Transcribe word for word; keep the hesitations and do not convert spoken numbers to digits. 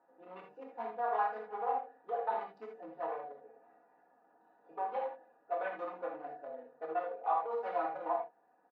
निश्चित संख्या वाढण्यापुढं या अनिश्चित संख्या वाढण्यापुढं ठीक आहे कमेंट जरूर करना है करना आपको सही आंसर